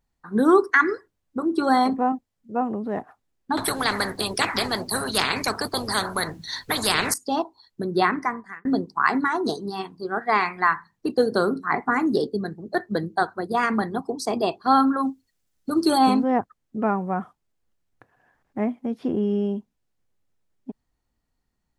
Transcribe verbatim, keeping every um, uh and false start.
Nước ấm, đúng chưa Dạ em? vâng, vâng đúng rồi ạ. Nói chung là mình tìm cách để mình thư giãn cho cái tinh thần mình, nó giảm stress, mình giảm căng thẳng, mình thoải mái nhẹ nhàng, thì rõ ràng là cái tư tưởng thoải mái như vậy thì mình cũng ít bệnh tật và da mình nó cũng sẽ đẹp hơn luôn, đúng chưa Đúng em? rồi ạ. Vâng vâng. Đấy, thế chị